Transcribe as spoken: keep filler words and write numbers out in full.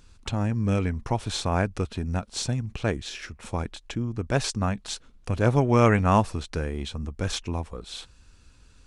time Merlin prophesied that in that same place should fight two the best knights that ever were in Arthur's days, and the best lovers.